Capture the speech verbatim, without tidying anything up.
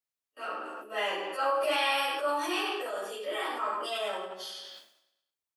Và câu ca, câu hát đồ thì rất là ngọt ngào.